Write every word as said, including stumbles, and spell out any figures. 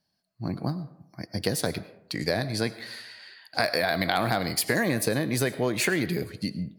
I'm like, well, I, I guess I could do that. And he's like, I, I mean, I don't have any experience in it. And he's like, well, sure you do. You,